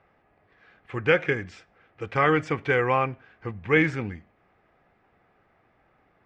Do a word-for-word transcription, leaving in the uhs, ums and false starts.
For decades, the tyrants of Tehran have brazenly